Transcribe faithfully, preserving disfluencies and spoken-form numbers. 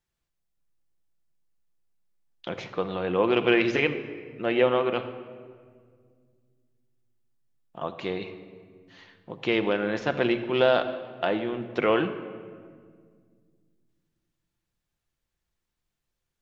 Es que con lo del ogro, pero dijiste que no había un ogro. Ah, ok. Ok, bueno, en esta película hay un troll.